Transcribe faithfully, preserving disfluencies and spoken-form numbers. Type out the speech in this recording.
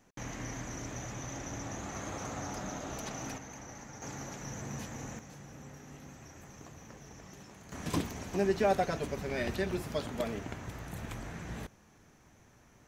De ce a atacat-o pe femeie? Ce ai vrut să faci cu banii?